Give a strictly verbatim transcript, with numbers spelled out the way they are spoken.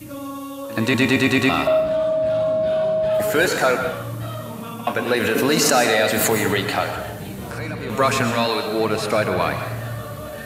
And do do do do do do. Your first coat, but leave it at least eight hours before you recoat. Clean up your brush and roller with water straight away.